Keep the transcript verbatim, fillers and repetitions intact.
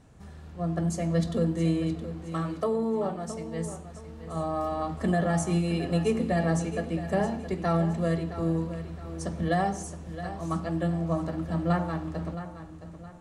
Wonten sing wis dundi mantu, ana sing wis uh, generasi niki generasi ketiga di tahun dua ribu sebelas omah kendeng wonten gamelan lan ketelan.